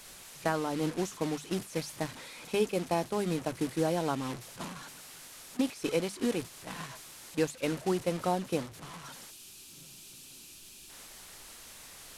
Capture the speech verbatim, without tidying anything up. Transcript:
Tällainen uskomus itsestä heikentää toimintakykyä ja lamauttaa. Miksi edes yrittää, jos en kuitenkaan kelpaa?